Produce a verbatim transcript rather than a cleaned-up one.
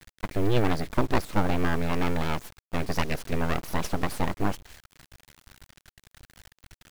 Nekem nyilván ez egy komplex probléma, amire nem lehet, hogy az egész klímaváltozásra beszélek most.